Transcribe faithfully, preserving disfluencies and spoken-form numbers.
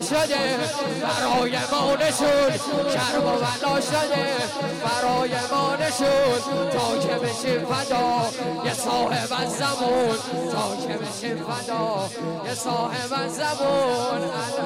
شده برای ما نشون شرم و بلا شده برای ما نشون تا که بشیم فدا یه صاحب از زمان تا که بشیم فدا یه صاحب از زمان